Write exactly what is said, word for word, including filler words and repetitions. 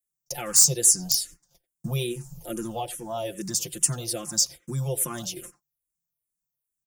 our citizens. We, under the watchful eye of the District Attorney's Office, we will find you.